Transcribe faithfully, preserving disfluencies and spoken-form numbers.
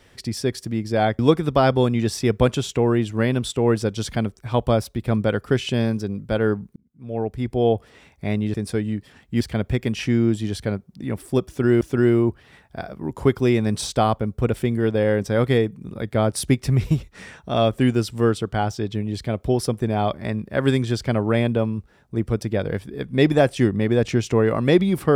sixty-six to be exact. You look at the Bible and you just see a bunch of stories, random stories that just kind of help us become better Christians and better moral people. And you just, and so you, you just kind of pick and choose. You just kind of, you know, flip through, through uh, quickly and then stop and put a finger there and say, okay, like God, speak to me uh, through this verse or passage. And you just kind of pull something out and everything's just kind of randomly put together. If, if maybe that's your, maybe that's your story, or maybe you've heard